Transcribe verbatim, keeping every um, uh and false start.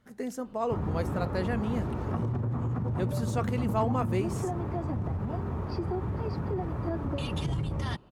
que tem em São Paulo, uma estratégia minha. Eu preciso só que ele vá uma vez.